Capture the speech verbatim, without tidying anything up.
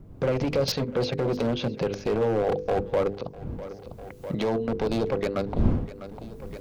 Prácticas siempre creo que tenemos en tercero o, o cuarto. Yo aún no he podido porque no he